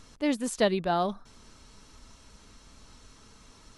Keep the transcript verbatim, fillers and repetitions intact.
There's the study bell.